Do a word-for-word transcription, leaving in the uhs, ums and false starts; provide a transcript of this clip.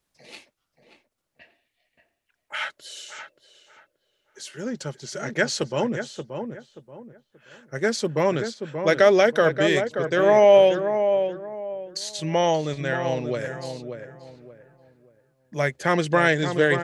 It's really tough to say. I guess Sabonis. I guess Sabonis. I guess Sabonis. Like I like our bigs, but they're all they're all small in their own way. Like Thomas Bryant is very